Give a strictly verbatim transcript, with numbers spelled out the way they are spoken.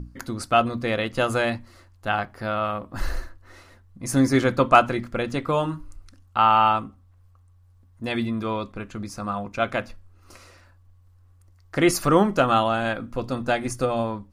spadnutej reťaze, tak uh, myslím si, že to patrí k pretekom a nevidím dôvod, prečo by sa malo čakať. Chris Froome tam ale potom takisto